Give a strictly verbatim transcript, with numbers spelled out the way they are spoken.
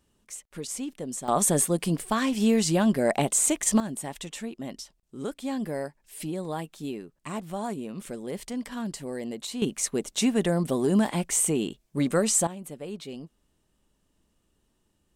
perceived themselves as looking five years younger at six months after treatment. Look younger, feel like you. Add volume for lift and contour in the cheeks with Juvederm Voluma X C. Reverse signs of aging